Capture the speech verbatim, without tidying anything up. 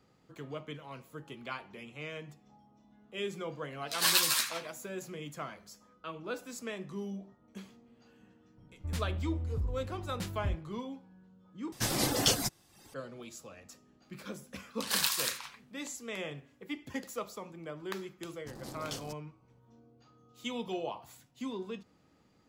freaking weapon on freaking goddamn hand. It is no brainer. Like I'm gonna, like I said this many times, unless this man Goo, like you, when it comes down to fighting Goo, you are in Wasteland. Because, like I said, this man, if he picks up something that literally feels like a katana on him, he will go off. He will literally